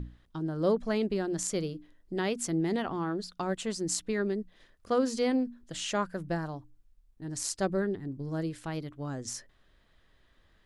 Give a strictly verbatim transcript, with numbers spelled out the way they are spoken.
On the low plain beyond the city, knights and men-at-arms, archers and spearmen, closed in the shock of battle, and a stubborn and bloody fight it was.